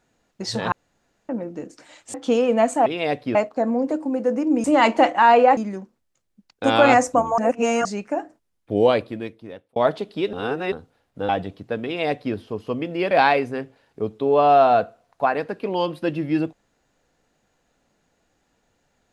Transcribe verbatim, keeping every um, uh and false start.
De churrasco. Ai, meu Deus. Aqui, nessa Bem é aquilo. época, é muita comida de milho. Sim, aí, tá- aí é milho. Tu Ah, conhece sim. pamonha? Ganha dica? Pô, aqui, daqui, é forte aqui, né? Na na verdade, aqui também é aqui. Eu sou, sou mineiro, Goiás, né? Eu tô a quarenta quilômetros da divisa